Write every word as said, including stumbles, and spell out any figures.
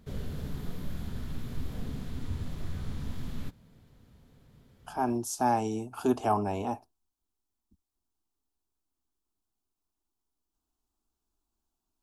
คันไซคือแถวไหนอ่ะ